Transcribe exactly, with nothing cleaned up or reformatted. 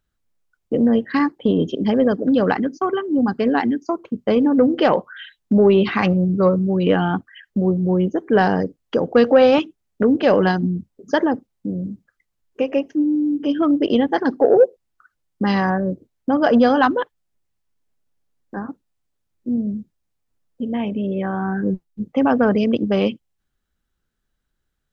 Những nơi khác thì chị thấy bây giờ cũng nhiều loại nước sốt lắm, nhưng mà cái loại nước sốt thịt đấy nó đúng kiểu mùi hành, rồi mùi uh, mùi mùi rất là kiểu quê quê ấy, đúng kiểu là rất là ừ, cái cái cái hương vị nó rất là cũ, mà nó gợi nhớ lắm á. Đó. Ừ. Thế này thì ờ, thế bao giờ thì em định về?